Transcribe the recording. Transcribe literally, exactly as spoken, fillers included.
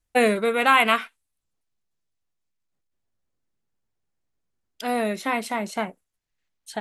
เออเป็นไปได้นะเออใช่ใช่ใช่ใช่